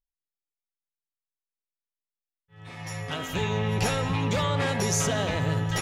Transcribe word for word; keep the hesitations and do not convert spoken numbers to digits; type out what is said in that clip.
I think I'm gonna be sad.